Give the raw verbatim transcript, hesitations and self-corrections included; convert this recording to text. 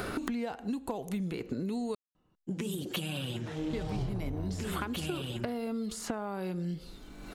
Nu, bliver, nu går vi med den. Nu The Game. bliver vi hinandens Big fremtid. Øhm, så øhm,